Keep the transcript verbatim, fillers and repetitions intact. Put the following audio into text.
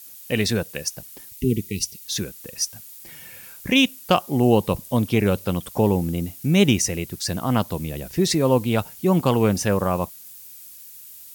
eli syötteestä, podcast-syötteestä. Riitta Luoto on kirjoittanut kolumnin Mediselityksen anatomia ja fysiologia, jonka luen seuraava